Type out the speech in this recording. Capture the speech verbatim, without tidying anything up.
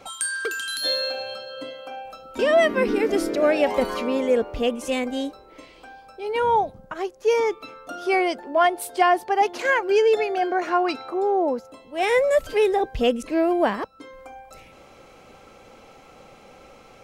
Do you ever hear the story of the three little pigs, Andy? You know, I did hear it once, Jazz, but I can't really remember how it goes. When the three little pigs grew up,